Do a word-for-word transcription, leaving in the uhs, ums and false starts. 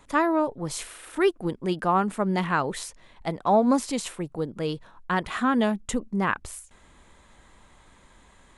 Tara was frequently gone from the house, and almost as frequently Aunt Hannah took naps.